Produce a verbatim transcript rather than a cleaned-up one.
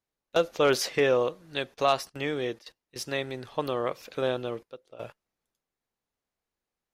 Butler's Hill, near Plas Newydd, is named in honour of Eleanor Butler.